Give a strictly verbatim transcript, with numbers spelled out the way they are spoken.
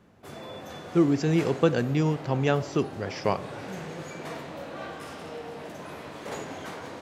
Luke recently opened a new Tom Yam Soup restaurant.